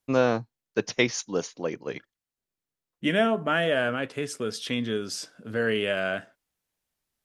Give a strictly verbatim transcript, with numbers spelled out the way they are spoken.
the the taste list lately? You know, my uh, my taste list changes very uh,